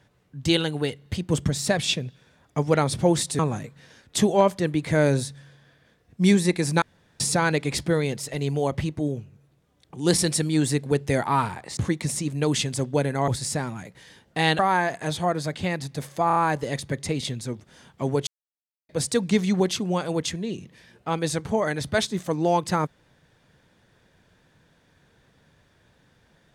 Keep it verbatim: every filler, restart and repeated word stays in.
dealing with people's perception of what I'm supposed to sound like. Too often, because music is not a sonic experience anymore, people listen to music with their eyes, preconceived notions of what an artist should sound like. And I try as hard as I can to defy the expectations of, of what you but still give you what you want and what you need. Um, it's important, especially for long time